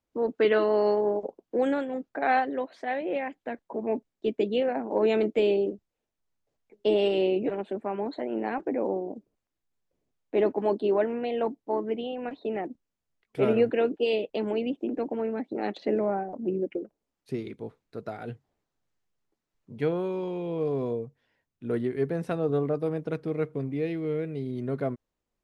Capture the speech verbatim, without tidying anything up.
o- pero uno nunca lo sabe hasta como que te llega. Obviamente eh, yo no soy famosa ni nada, pero, pero como que igual me lo podría imaginar. Pero yo Claro, creo que es muy distinto como imaginárselo a vivirlo. sí, pues, total. Yo lo llevé pensando todo el rato mientras tú respondías y, weón, y no cambié.